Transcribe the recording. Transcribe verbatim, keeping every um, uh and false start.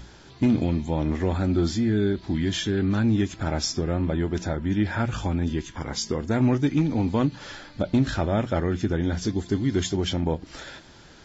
این عنوان راه‌اندازی پویش من یک پرستارم و یا به تعبیری هر خانه یک پرستار. در مورد این عنوان و این خبر قراره که در این لحظه گفتگویی داشته باشم با